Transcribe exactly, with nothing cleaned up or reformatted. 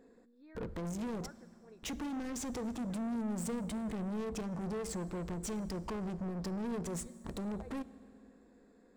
Звезд. Që prej marsit të vitit dy mijë e njëzet, dy infermierët janë kujdesur për pacientë të kovid nëntëmbëdhjetës, ato nuk prit